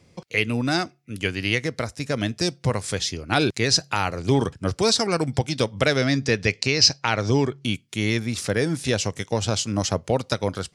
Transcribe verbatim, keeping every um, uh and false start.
en una, yo diría que prácticamente profesional, que es Ardour. ¿Nos puedes hablar un poquito brevemente de qué es Ardour y qué diferencias o qué cosas nos aporta con respecto